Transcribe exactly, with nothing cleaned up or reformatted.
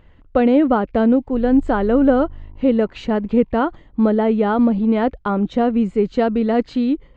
पण हे वातानुकूलन चालवलं हे लक्षात घेता मला या महिन्यात आमच्या विजेच्या बिलाची